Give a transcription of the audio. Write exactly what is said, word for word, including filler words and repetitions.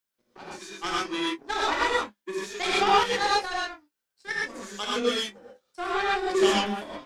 This is unbelievable. No, I don't know. This is unbelievable. Circles. Unbelievable. Someone